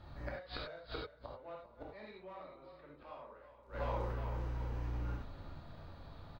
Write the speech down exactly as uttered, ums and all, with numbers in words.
Excess of what any one of us can tolerate.